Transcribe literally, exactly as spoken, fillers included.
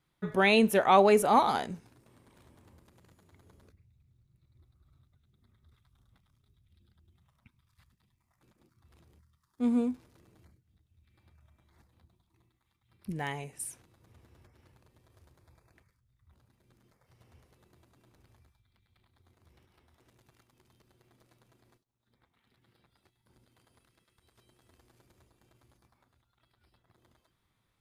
brains are always on. Mm-hmm. Nice.